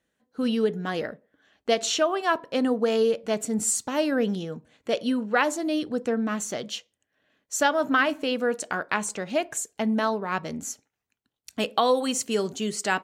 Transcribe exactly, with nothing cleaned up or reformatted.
who you admire, that's showing up in a way that's inspiring you, that you resonate with their message. Some of my favorites are Esther Hicks and Mel Robbins. I always feel juiced up